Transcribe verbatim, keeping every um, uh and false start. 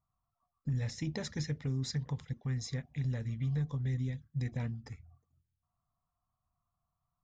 Las citas que se producen con frecuencia en la "Divina Comedia" de Dante.